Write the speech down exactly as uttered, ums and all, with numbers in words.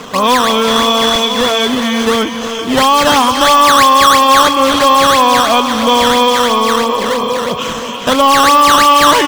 یا رحمان یا اللہ الہی